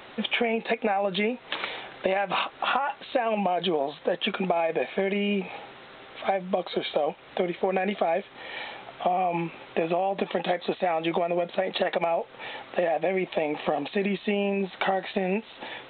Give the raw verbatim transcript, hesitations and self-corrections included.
It's Trane Technology. They have hot sound modules that you can buy. They're thirty-five bucks or so, thirty-four ninety-five. Um, there's all different types of sounds. You go on the website and check them out. They have everything from city scenes, car scenes,